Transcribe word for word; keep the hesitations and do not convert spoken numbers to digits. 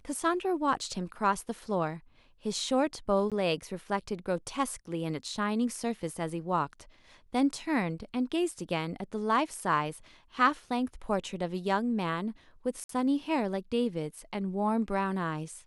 Cassandra watched him cross the floor. His short bow legs reflected grotesquely in its shining surface as he walked, then turned and gazed again at the life-size, half-length portrait of a young man with sunny hair like David's and warm brown eyes.